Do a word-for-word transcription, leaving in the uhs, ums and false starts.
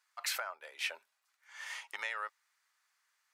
Foundation. You may remember